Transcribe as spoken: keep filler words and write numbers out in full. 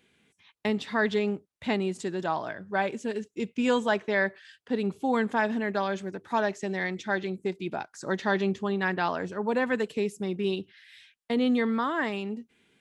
and charging pennies to the dollar, right? So it, it feels like they're putting four and five hundred dollars worth of products in there and charging fifty bucks or charging twenty-nine dollars or whatever the case may be. And in your mind,